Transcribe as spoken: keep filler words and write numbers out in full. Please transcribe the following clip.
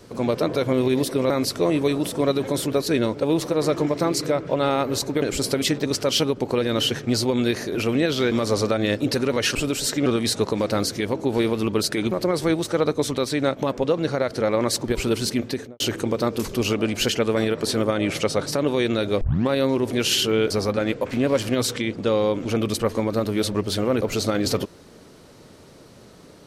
O kombatantach mamy Wojewódzką Radę Kombatantską i Wojewódzką Radę Konsultacyjną. Ta Wojewódzka Rada Kombatancka, ona skupia przedstawicieli tego starszego pokolenia naszych niezłomnych żołnierzy. Ma za zadanie integrować przede wszystkim środowisko kombatanckie wokół wojewody lubelskiego. Natomiast Wojewódzka Rada Konsultacyjna ma podobny charakter, ale ona skupia przede wszystkim tych naszych kombatantów, którzy byli prześladowani, represjonowani już w czasach stanu wojennego. Mają również za zadanie opiniować wnioski do Urzędu do Spraw Kombatantów i Osób Represjonowanych o przyznanie statusu.